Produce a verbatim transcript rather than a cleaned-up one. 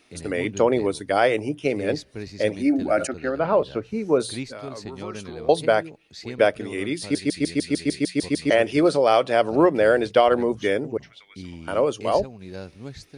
the maid. Tony was the guy, and he came in and he uh, took care of the house. So he was uh, reversed roles back back in the eighties, he, he, he, he, he, he, he, he, and he was allowed to have a room there. And his daughter moved in, which was a Latino as well.